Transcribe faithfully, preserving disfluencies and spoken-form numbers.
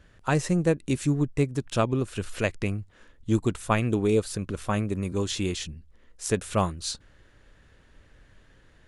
I think that if you would take the trouble of reflecting, you could find a way of simplifying the negotiation, said Franz.